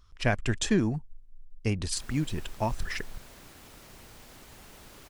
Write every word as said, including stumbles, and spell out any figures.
Chapter two. A Disputed Authorship.